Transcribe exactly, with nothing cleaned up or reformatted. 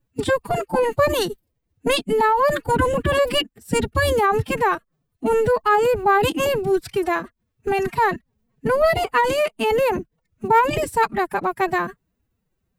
ᱡᱚᱠᱷᱚᱱ ᱠᱳᱢᱯᱟᱱᱤ ᱢᱤᱫ ᱱᱟᱣᱟᱱ ᱠᱩᱨᱩᱢᱩᱴᱩ ᱞᱟᱹᱜᱤᱫ ᱥᱤᱨᱯᱟᱹᱭ ᱧᱟᱢ ᱠᱮᱫᱟ ᱩᱱᱫᱚ ᱟᱞᱮ ᱵᱟᱹᱲᱤᱡ ᱞᱮ ᱵᱩᱡ ᱠᱮᱫᱟ, ᱢᱮᱱᱠᱷᱟᱱ ᱱᱚᱣᱟ ᱨᱮ ᱟᱞᱮᱭᱟᱜ ᱮᱱᱮᱢ ᱵᱟᱝᱞᱮ ᱥᱟᱵ ᱨᱟᱠᱟᱵ ᱟᱠᱟᱫᱟ ᱾